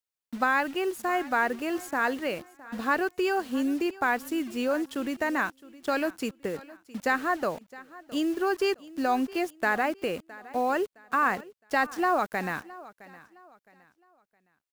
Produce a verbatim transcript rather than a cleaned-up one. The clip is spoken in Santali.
ᱵᱟᱨᱜᱮᱞ ᱥᱟᱭ ᱵᱟᱨᱜᱮᱞ ᱥᱟᱞ ᱨᱮ ᱵᱷᱟᱨᱚᱛᱤᱭᱚ ᱦᱤᱱᱫᱤ ᱯᱟᱹᱨᱥᱤ ᱡᱤᱭᱚᱱ ᱪᱩᱨᱤᱛᱟᱱᱟᱜ ᱪᱚᱞᱚᱛᱪᱤᱛᱟᱹᱨ, ᱡᱟᱦᱟᱸ ᱫᱚ ᱤᱱᱫᱨᱚᱡᱤᱛ ᱞᱚᱝᱠᱮᱥ ᱫᱟᱨᱟᱭ ᱛᱮ ᱚᱞ ᱟᱨ ᱪᱟᱪᱞᱟᱣ ᱟᱠᱟᱱᱟ ᱾